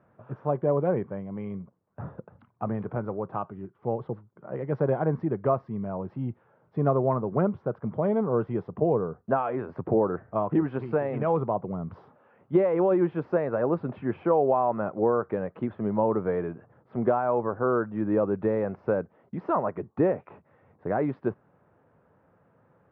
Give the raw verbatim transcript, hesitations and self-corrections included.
it's like that with anything. I mean, I mean, it depends on what topic you're for. So I guess I didn't, I didn't see the Gus email. Is he, is he another one of the wimps that's complaining, or is he a supporter? No, he's a supporter. Oh, okay. He was just he, saying. He knows about the wimps. Yeah, well, he was just saying, I listened to your show while I'm at work, and it keeps me motivated. Some guy overheard you the other day and said, you sound like a dick. He's like, I used to